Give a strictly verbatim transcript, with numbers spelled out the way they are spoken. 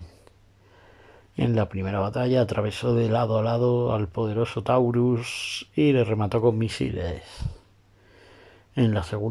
En la primera batalla atravesó de lado a lado al poderoso Taurus y le remató con misiles. En la segunda